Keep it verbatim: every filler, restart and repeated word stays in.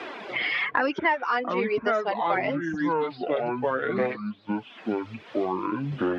And we can have Andrew read this one for us.